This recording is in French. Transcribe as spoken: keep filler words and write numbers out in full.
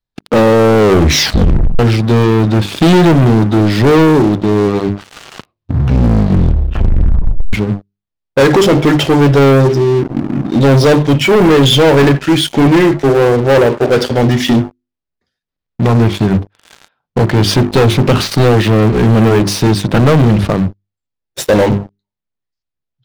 Euh, de, de films, de jeux ou de... Je... Bah, écoute, on peut le trouver de, de- dans un peu tout, mais genre, il est plus connu pour, euh, voilà, pour être dans des films. Dans des films. Ok, c'est, euh, ce personnage euh, humanoïde, c'est, c'est un homme ou une femme? C'est un homme.